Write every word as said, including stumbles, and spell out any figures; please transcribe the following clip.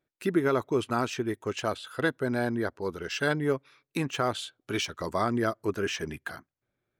ki bi ga lahko označili kot čas hrepenenja po odrešenju in čas pričakovanja odrešenika.